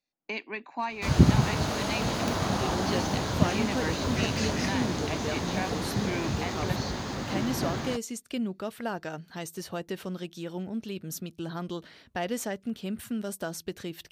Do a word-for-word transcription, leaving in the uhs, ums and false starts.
It required no explanation. Just the universe makes man as it travels through endless. Keine Sorge, es ist genug auf Lager, heißt es heute von Regierung und Lebensmittelhandel. Beide Seiten kämpfen, was das betrifft,